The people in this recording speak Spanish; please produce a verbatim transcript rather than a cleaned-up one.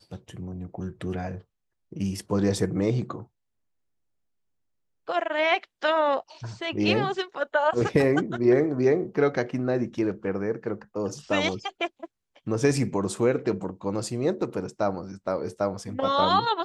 Patrimonio cultural. Y podría ser México. Correcto. Seguimos bien. Empatados. Bien, bien, bien. Creo que aquí nadie quiere perder. Creo que todos estamos. Sí. No sé si por suerte o por conocimiento, pero estamos, estamos, estamos empatando. No,